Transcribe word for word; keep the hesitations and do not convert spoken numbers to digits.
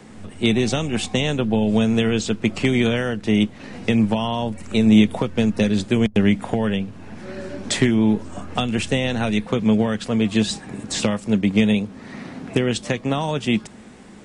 It is understandable when there is a peculiarity involved in the equipment that is doing the recording. To understand how the equipment works, let me just start from the beginning. There is technology